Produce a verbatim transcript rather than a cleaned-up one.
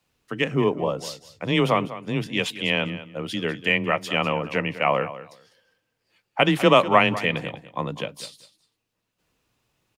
forget who it was. I think it was on, I think it was E S P N. It was either Dan Graziano or Jeremy Fowler. How do you feel about Ryan Tannehill on the Jets?